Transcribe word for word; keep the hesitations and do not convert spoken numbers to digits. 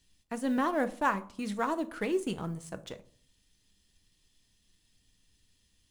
As a matter of fact, he's rather crazy on the subject.